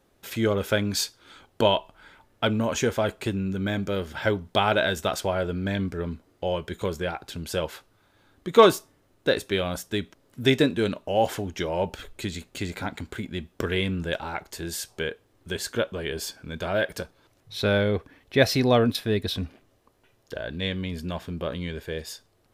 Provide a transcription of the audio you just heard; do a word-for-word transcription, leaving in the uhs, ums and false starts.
a few other things, but I'm not sure if I can remember how bad it is. That's why I remember him, or because the actor himself. Because let's be honest, they they didn't do an awful job, because you because you can't completely blame the actors, but the scriptwriters and the director. So Jesse Lawrence Ferguson. That name means nothing but a new the face.